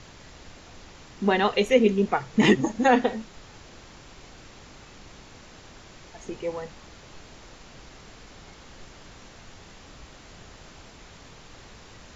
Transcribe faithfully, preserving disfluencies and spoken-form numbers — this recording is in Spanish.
Bueno, ese es Linkin Park. Así que bueno.